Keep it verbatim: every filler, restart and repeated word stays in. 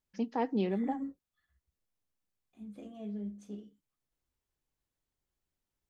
tiếng Pháp nhiều lắm đó. Em sẽ nghe rồi chị.